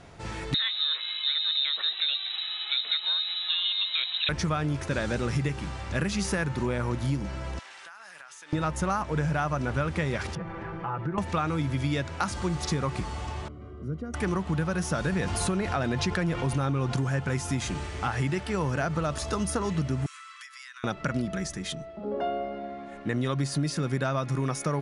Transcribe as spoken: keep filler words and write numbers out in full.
Pokračování, které vedl Hideki, režisér druhého dílu. Tahle hra se měla celá odehrávat na velké jachtě a bylo v plánu ji vyvíjet aspoň tři roky. Začátkem roku devadesát devět Sony ale nečekaně oznámilo druhé PlayStation a Hidekiho hra byla přitom celou tu dobu vyvíjena na první PlayStation. Nemělo by smysl vydávat hru na starou